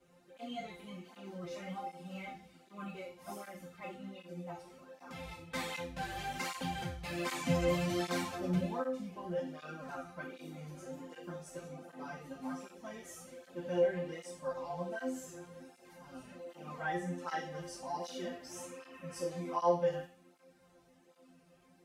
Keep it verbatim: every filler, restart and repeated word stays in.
any other thing in the queue or showing helping hand, you want to get someone as a credit union, then that's what works out. The more people that know about credit unions and the difference that we provide in the marketplace, the better it is for all of us. Um, you know, rising tide lifts all ships, and so we all benefit.